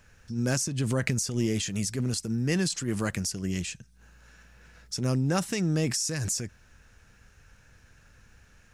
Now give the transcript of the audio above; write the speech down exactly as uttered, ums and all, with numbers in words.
message of reconciliation. He's given us the ministry of reconciliation. So now nothing makes sense